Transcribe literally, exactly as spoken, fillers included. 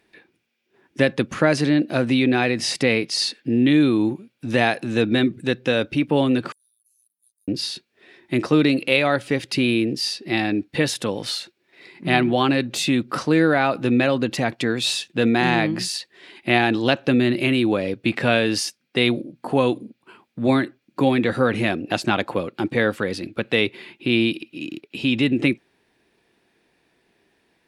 that the President of the United States knew that the mem- that the people in the including A R fifteens and pistols, mm-hmm. and wanted to clear out the metal detectors, the mags, mm-hmm. and let them in anyway because they, quote, weren't going to hurt him. That's not a quote. I'm paraphrasing. But they he he didn't think